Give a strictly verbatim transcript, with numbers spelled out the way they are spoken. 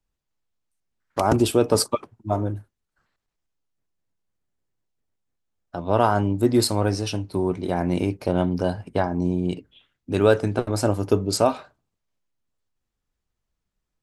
وعندي شوية تاسكات بعملها. عبارة عن فيديو سمرايزيشن تول. يعني ايه الكلام ده؟ يعني دلوقتي انت مثلا في طب، صح؟